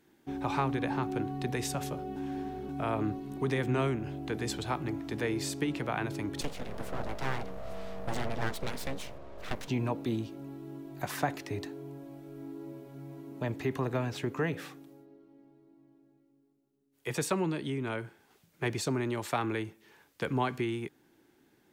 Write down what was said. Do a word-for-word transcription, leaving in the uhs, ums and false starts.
How, how did it happen? Did they suffer? Um, would they have known that this was happening? Did they speak about anything particularly before they died? Was there any last message? How could you not be affected when people are going through grief? If there's someone that you know, maybe someone in your family, that might be